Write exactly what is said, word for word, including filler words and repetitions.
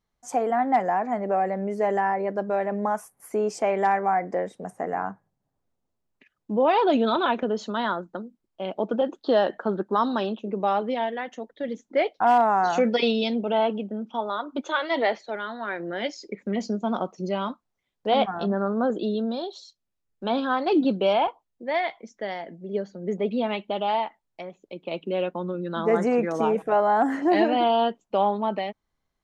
şeyler neler? Hani böyle müzeler ya da böyle must see şeyler vardır mesela. Bu arada Yunan arkadaşıma yazdım. E, o da dedi ki kazıklanmayın çünkü bazı yerler çok turistik. Aa, Şurada yiyin, buraya gidin falan. Bir tane restoran varmış. İsmini şimdi sana atacağım. Ve tamam. inanılmaz iyiymiş. Meyhane gibi ve işte biliyorsun bizdeki yemeklere es ek ekleyerek onu Yunanlaştırıyorlar. Cacık falan. Evet, dolma de.